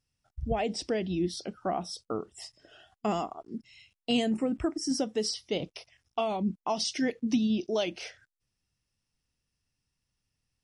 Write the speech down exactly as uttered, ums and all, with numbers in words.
widespread use across Earth. Um, and for the purposes of this fic, um, Austra- the, like,